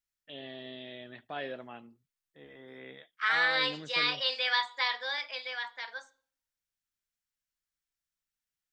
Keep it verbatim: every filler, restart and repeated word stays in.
Eh, en Spider-Man. Eh, ay, ay, no ya, salió. el de Bastardo, el de Bastardos.